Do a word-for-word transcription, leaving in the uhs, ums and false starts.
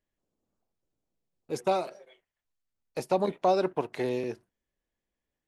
Está, está muy padre porque